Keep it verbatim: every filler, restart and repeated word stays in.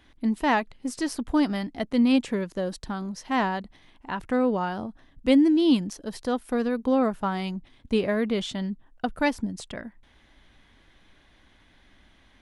In fact, his disappointment at the nature of those tongues had, after a while, been the means of still further glorifying the erudition of Christminster.